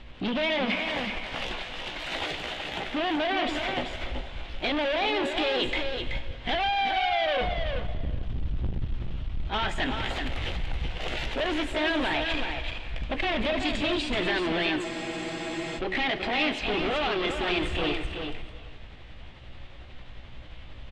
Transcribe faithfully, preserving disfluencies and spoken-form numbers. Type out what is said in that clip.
Miguel, you're immersed in the landscape. Hello! Awesome. What does it sound like? What kind of vegetation is on the landscape? What kind of plants can grow on this landscape?